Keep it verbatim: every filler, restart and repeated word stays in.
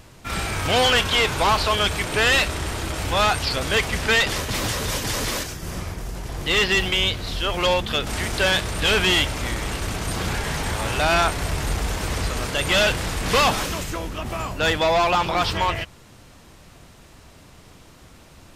Mon équipe va s'en occuper. Moi, je vais m'occuper des ennemis sur l'autre putain de véhicule. Voilà. Ça va ta gueule. Bon. Là, il va y avoir l'embranchement du...